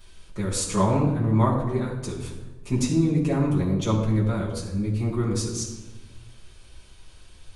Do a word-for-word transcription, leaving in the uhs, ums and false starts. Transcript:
They are strong and remarkably active, continually gambling and jumping about and making grimaces.